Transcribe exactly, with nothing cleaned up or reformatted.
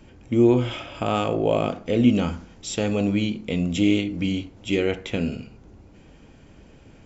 Lui Hah Wah Elena Simon Wee and J B Jeyaretnam